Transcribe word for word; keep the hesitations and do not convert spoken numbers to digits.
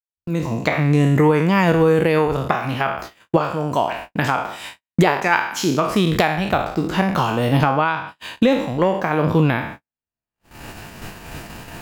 เรื่องของการเงินรวยง่ายรวยเร็วต่างๆนี่ครับวางลงก่อนนะครับอยากจะฉีดวัคซีนกันให้กับทุกท่านก่อนเลยนะครับว่าเรื่องของโลกการลงทุนนะ